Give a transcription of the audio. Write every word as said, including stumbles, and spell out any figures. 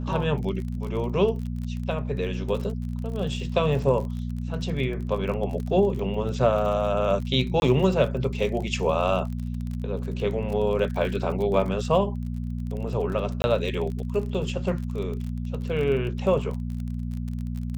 하면 무료, 무료로 식당 앞에 내려주거든. 그러면 식당에서 산채 비빔밥 이런 거 먹고 용문사 끼고, 용문사 옆엔 또 계곡이 좋아. 그래서 그 계곡물에 발도 담그고 하면서 용문사 올라갔다가 내려오고, 그럼 또 셔틀 그 셔틀 태워줘.